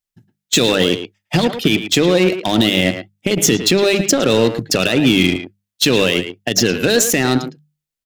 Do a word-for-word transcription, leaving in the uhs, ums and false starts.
Joy. Help keep Joy on air. Head to joy dot org dot A U. Joy, a diverse sound